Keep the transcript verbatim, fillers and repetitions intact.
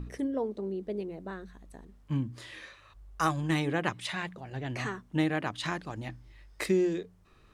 ขึ้นลงตรงนี้เป็นยังไงบ้างคะอาจารย์อืมเอาในระดับชาติก่อนแล้วกันเนาะในระดับชาติก่อนเนี่ยคือ